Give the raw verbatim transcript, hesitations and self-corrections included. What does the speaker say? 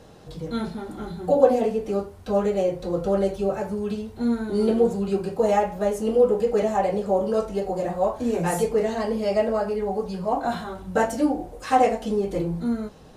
kogo ni hari gitio torere to tonekio athuri ni muthuri ungikuhe advice ni mundu ungikwira haria ni horu no tige kugera ho angikwira ha ni hega ni wagirirwo guthie ho but riu haria gakinyite riu